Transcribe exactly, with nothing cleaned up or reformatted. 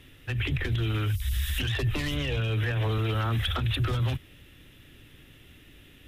réplique de, de cette nuit euh, vers euh, un, un petit peu avant